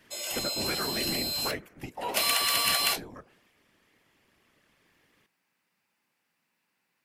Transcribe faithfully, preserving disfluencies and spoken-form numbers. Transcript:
Does it literally mean break the arm of the consumer?